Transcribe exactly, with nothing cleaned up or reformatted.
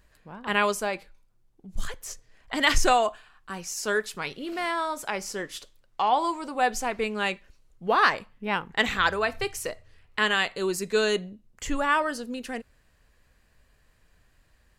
Wow. And I was like, what? And so I searched my emails. I searched all over the website being like, why? Yeah. And how do I fix it? And I, it was a good two hours of me trying to